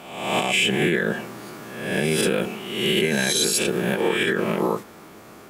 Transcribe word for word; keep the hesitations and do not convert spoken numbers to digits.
option here. I need to gain access to the network here.